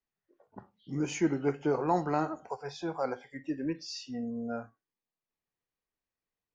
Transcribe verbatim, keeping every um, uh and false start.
Monsieur le docteur Lamblin, professeur à la faculté de médecine.